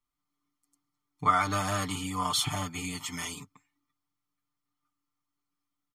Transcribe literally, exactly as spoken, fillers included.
وعلى آله وأصحابه أجمعين.